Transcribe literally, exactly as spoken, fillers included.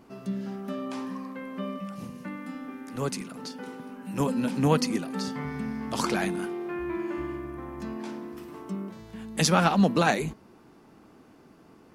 Noord-Ierland. Noord- Noord-Ierland. Nog kleiner. En ze waren allemaal blij.